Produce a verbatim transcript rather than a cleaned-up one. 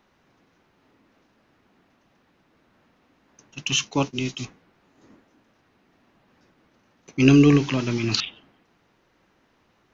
Itu squat dia tuh. Minum dulu kalau ada minum.